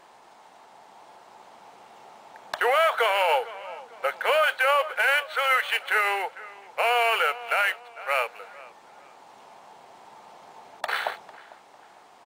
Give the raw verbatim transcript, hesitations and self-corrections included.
To alcohol, the cause of and solution to all of life's problems.